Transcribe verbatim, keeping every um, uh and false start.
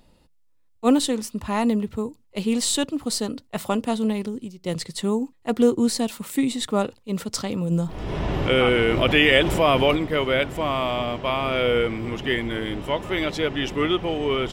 Undersøgelsen peger nemlig på, at hele sytten procent af frontpersonalet i de danske tog er blevet udsat for fysisk vold inden for tre måneder. Øh, og det er alt fra, volden kan jo være alt fra bare øh, måske en, en fuckfinger til at blive spyttet på, øh,